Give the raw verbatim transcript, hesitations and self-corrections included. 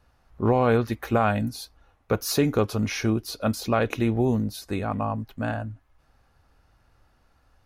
Royal declines, but Singleton shoots and slightly wounds the unarmed man.